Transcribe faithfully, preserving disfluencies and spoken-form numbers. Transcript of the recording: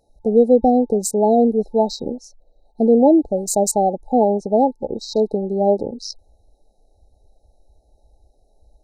The riverbank is lined with rushes, and in one place I saw the prongs of antlers shaking the elders.